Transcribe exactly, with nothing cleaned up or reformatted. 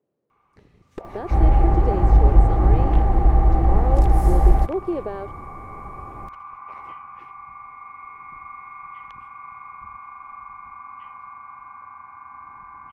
That's it for today's short summary. Tomorrow we'll be talking about